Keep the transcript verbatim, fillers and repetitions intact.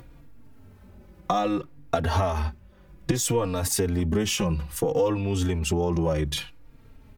Al-Adha. This one a celebration for all Muslims worldwide.